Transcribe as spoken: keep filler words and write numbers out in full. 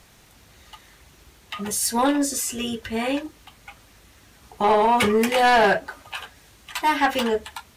And the swans are sleeping. Oh, look. They're having a